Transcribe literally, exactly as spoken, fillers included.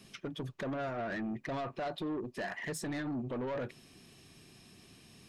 مشكلته في الكاميرا، ان الكاميرا بتاعته تحس ان هي مبلوره